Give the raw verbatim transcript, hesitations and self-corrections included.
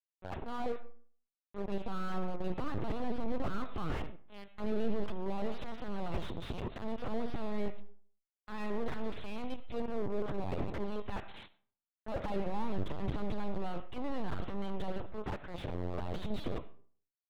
So, moving on, we bought the relationship offline, and we have no stress in relationships, and sometimes I would understand if people would like to make that what they want, and sometimes love isn't enough, and then there's a perfect person in the relationship.